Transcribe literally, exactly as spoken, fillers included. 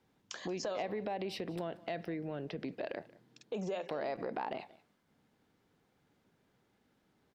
We, so everybody should want everyone to be better. Exactly. For everybody.